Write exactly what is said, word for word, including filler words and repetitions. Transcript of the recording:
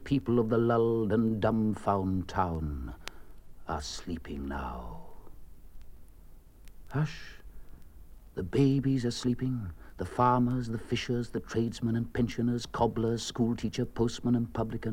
people of the lulled and dumbfound town are sleeping now. Hush, the babies are sleeping, the farmers, the fishers, the tradesmen and pensioners, cobblers, schoolteacher, postman and publican.